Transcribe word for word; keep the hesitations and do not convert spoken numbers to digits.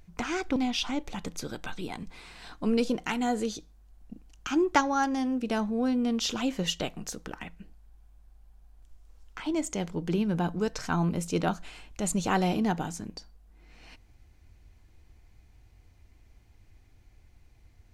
Datum der Schallplatte zu reparieren, um nicht in einer sich andauernden, wiederholenden Schleife stecken zu bleiben. Eines der Probleme bei Urtraumen ist jedoch, dass nicht alle erinnerbar sind.